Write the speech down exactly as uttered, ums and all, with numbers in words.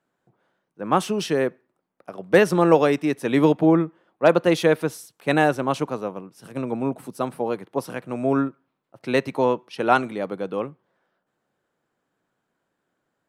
זה משהו שהרבה זמן לא ראיתי אצל ליברפול, אולי ב-תשע אפס כן היה זה משהו כזה, אבל שיחקנו גם מול קבוצה מפורקת, פה שיחקנו מול אתלטיקו של אנגליה בגדול.